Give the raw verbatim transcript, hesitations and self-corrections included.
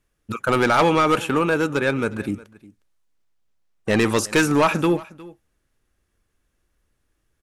دول كانوا بيلعبوا مع برشلونة ضد ريال مدريد. يعني فاسكيز لوحده